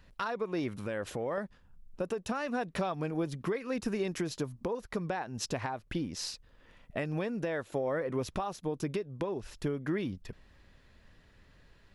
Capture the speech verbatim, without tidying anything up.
I believed, therefore, that the time had come when it was greatly to the interest of both combatants to have peace, and when, therefore, it was possible to get both to agree to